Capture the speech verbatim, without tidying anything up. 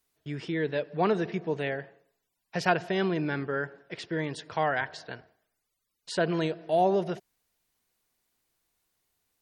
you hear that one of the people there has had a family member experience a car accident. Suddenly, all of the